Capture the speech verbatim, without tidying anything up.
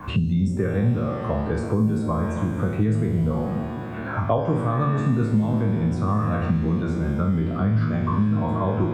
Dies der Länder kommt es bundesweit zu Verkehrsbehinderungen. Autofahrer müssen bis morgen in zahlreichen Bundesländern mit Einschränkungen auf Auto